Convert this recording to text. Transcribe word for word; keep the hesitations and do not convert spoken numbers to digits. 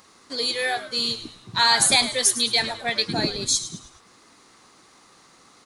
Leader of the uh, centrist New Democratic Coalition.